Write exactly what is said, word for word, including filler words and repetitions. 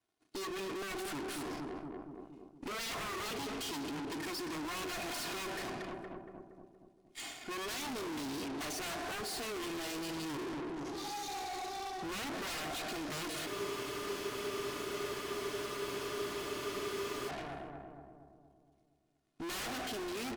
It won't work for Paul. You're already king because of the word I have spoken. Remain in me as I also remain in you. No branch can bear fruit. Neither can you